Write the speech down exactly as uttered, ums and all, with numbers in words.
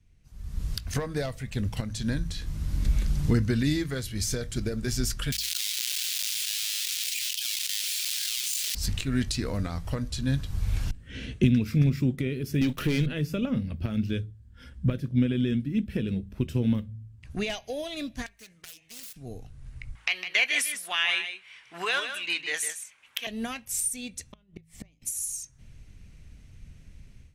from the African continent. We believe, as we said to them, this is critical security on our continent. Inxushunxushu ke ese-Ukraine ayisalanga ngaphandle bathi kumele lempi iphele ngokuphuthoma. We are all impacted by this war, and that is why world leaders cannot sit on the fence.